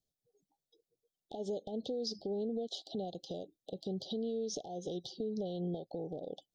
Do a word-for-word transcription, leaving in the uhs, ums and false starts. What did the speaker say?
As it enters Greenwich, Connecticut, it continues as a two-lane local road.